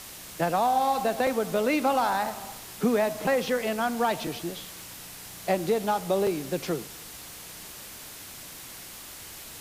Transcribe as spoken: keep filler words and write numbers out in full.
that all that they would believe a lie who had pleasure in unrighteousness and did not believe the truth.